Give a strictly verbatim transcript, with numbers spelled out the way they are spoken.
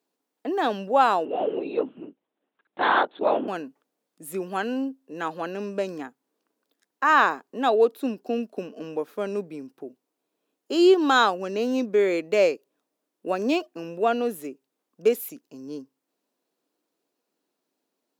na mboa a wɔn yɛ hu taatoa hɔn dzi hɔn na hɔn mba nya a na wotum kunkum mbofra no bi mpo. Iyi maa hɔn enyi bere dɛ wɔnye mboa no dze besi enyi.